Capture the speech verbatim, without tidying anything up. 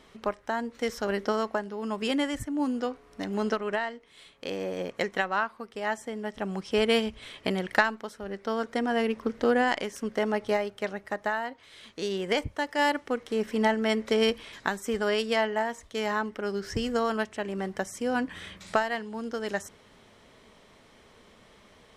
Importante, sobre todo cuando uno viene de ese mundo, del mundo rural, eh, el trabajo que hacen nuestras mujeres en el campo, sobre todo el tema de agricultura, es un tema que hay que rescatar y destacar porque finalmente han sido ellas las que han producido nuestra alimentación para el mundo de la